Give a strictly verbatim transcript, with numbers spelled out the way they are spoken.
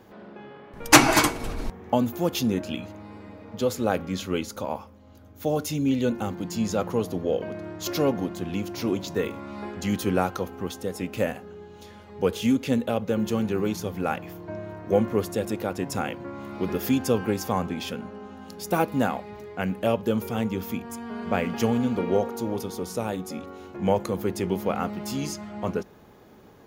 Unfortunately, just like this race car, forty million amputees across the world struggle to live through each day due to lack of prosthetic care. But you can help them join the race of life, one prosthetic at a time, with the Feet of Grace Foundation. Start now and help them find your feet by joining the walk towards a society more comfortable for amputees on the